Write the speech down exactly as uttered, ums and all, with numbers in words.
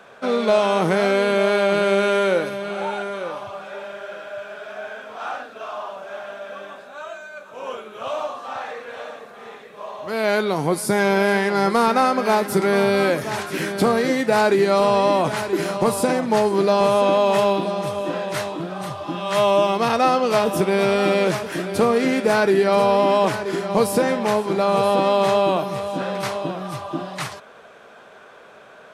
अल्लाह है, میل حسین منم قطره توی دریا حسین مولا منم قطره توی دریا حسین مولا